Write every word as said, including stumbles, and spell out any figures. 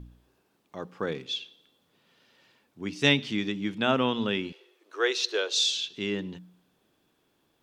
our praise. We thank you that you've not only graced us in